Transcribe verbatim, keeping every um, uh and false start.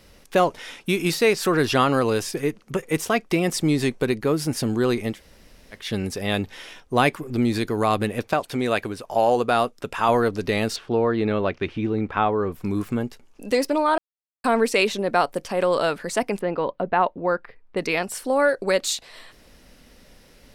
Felt, you, you say it's sort of genreless, it, but it's like dance music, but it goes in some really interesting directions. And like the music of Robin, it felt to me like it was all about the power of the dance floor, you know, like the healing power of movement. There's been a lot of conversation about the title of her second single, About Work, the Dance Floor, which